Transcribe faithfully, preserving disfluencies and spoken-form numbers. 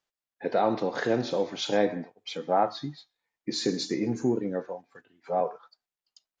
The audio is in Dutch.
Het aantal grensoverschrijdende observaties is sinds de invoering ervan verdrievoudigd.